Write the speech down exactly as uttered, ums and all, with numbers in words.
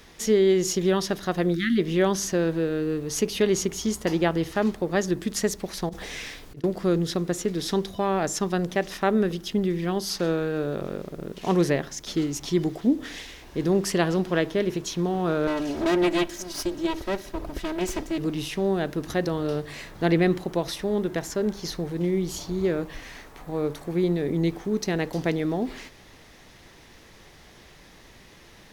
Ces, ces violences intrafamiliales, les violences euh, sexuelles et sexistes à l'égard des femmes progressent de plus de seize pour cent. Et donc euh, nous sommes passés de cent trois à cent vingt-quatre femmes victimes de violences euh, en Lozère, ce qui est, ce qui est beaucoup. Et donc c'est la raison pour laquelle effectivement euh, même la directrice du C D F F a confirmé cette évolution à peu près dans, dans les mêmes proportions de personnes qui sont venues ici euh, pour euh, trouver une, une écoute et un accompagnement.